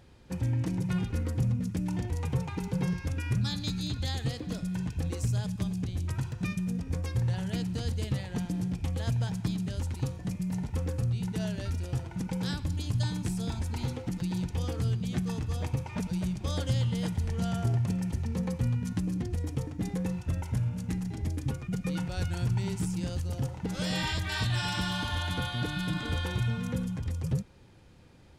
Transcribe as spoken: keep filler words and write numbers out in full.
Managing Director, Lisa Company. Director General, Laba Industry. The Director, African Songs ní òyìnbó ní kókó, òyìnbó rẹ̀ lè kúrò. Ìbàdàn Mèsì ọgọ́.